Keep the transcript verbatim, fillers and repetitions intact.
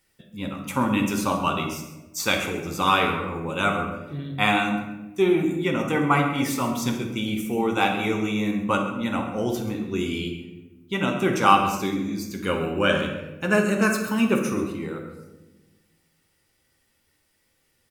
you know, turn into somebody's sexual desire or whatever. Mm-hmm. And there, you know, there might be some sympathy for that alien, but, you know, ultimately, you know, their job is to is to go away. And that and that's kind of true here.